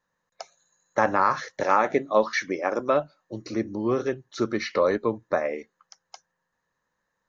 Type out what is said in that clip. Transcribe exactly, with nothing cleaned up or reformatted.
Danach tragen auch Schwärmer und Lemuren zur Bestäubung bei.